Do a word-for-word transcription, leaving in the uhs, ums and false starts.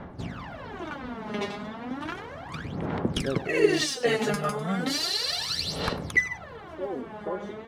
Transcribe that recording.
There is at the moment. Oh, forty.